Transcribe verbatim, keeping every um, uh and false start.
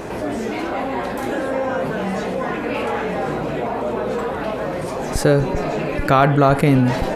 Sir card block అయింది.